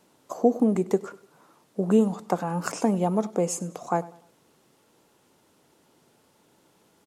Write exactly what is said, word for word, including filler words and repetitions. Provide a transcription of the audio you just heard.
Хүүхэн гэдэг үгийн утга анхлан ямар байсан тухайд